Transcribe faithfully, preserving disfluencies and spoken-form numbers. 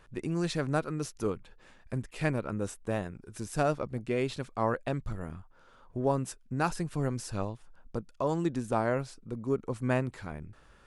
The English have not understood, and cannot understand, the self-abnegation of our emperor, who wants nothing for himself, but only desires the good of mankind.